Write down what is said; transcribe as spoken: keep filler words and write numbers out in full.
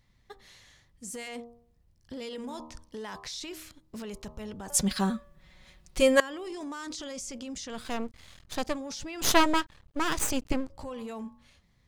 זה ללמוד להקשיב ולטפל בעצמך. תנהלו יומן של ההישגים שלכם, שאתם רושמים שם מה עשיתם כל יום.